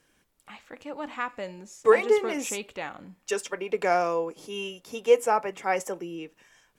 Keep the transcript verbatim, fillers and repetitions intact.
I forget what happens. Brandon I just wrote is shakedown. Just ready to go. He he gets up and tries to leave.